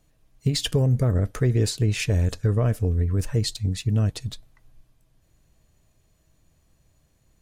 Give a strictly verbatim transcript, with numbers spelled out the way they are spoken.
Eastbourne Borough previously shared a rivalry with Hastings United.